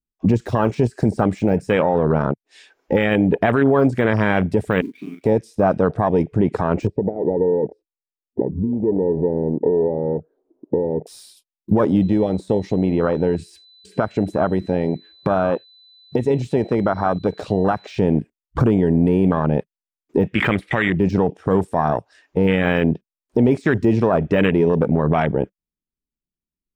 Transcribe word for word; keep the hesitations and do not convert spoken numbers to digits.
just conscious consumption, I'd say, all around. And everyone's going to have different pockets that they're probably pretty conscious about, whether it's like veganism or it's what you do on social media, right? There's spectrums to everything, but it's interesting to think about how the collection, putting your name on it, it becomes part of your digital profile, and it makes your digital identity a little bit more vibrant.